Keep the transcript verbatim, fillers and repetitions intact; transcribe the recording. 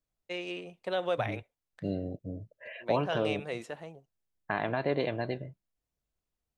cái cái đó với Ừ. bạn. Ừ. Ừ. Bản Ủa thân thường em thì sẽ thấy. à em nói tiếp đi, em nói tiếp đi.